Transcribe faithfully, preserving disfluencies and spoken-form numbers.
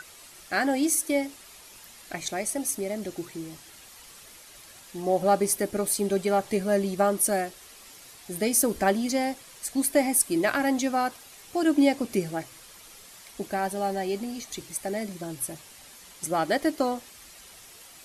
Ano, jistě. A šla jsem směrem do kuchyně. Mohla byste prosím dodělat tyhle lívance? Zde jsou talíře, zkuste hezky naaranžovat, podobně jako tyhle. Ukázala na jedny již přichystané lívance. Zvládnete to?